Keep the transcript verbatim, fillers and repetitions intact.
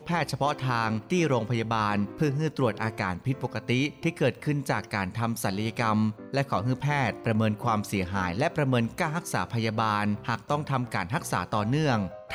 แพทย์เฉพาะทางที่โรงพยาบาลเพื่อให้ตรวจอาการผิดปกติที่เกิดขึ้นจากการทำศัลยกรรมและขอให้แพทย์ประเมินความเสียหายและประเมินการรักษาพยาบาลหากต้องทำการรักษาต่อเนื่อง